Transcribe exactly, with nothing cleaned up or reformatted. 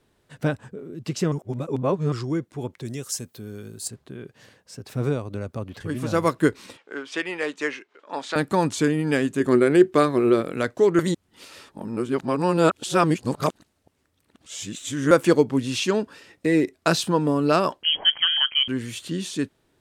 Enfin, euh, Texier Obama a joué pour obtenir cette, cette, cette faveur de la part du tribunal. Oui, il faut savoir que euh, Céline a été, en cinquante, Céline a été condamnée par la, la Cour de vie. Si je vais faire opposition, et à ce moment-là, de justice, c'est